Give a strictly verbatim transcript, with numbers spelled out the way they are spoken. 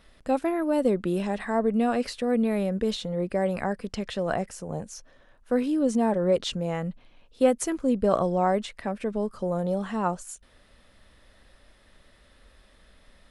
Governor Weatherby had harbored no extraordinary ambition regarding architectural excellence, for he was not a rich man. He had simply built a large, comfortable colonial house.